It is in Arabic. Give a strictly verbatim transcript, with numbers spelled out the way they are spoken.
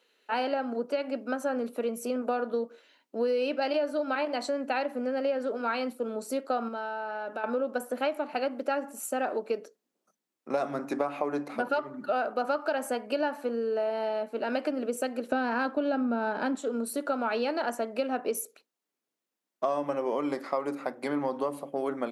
عالم وتعجب مثلًا الفرنسيين برضه، ويبقى ليّا ذوق معيّن عشان أنت عارف إن أنا ليّا ذوق معيّن في الموسيقى ما باعمله، بس خايفة الحاجات بتاعتي تتسرق وكده. لأ، ما أنتِ بقى حاولي تحجمي بافك بافكر أسجلها في ال في الأماكن اللي بيسجل فيها، يعني أنا كل أمّا أنشئ موسيقى معيّنة أسجلها باسمي. آه، ما أنا باقول لِك حاولي تحجمي الموضوع في حقوق المل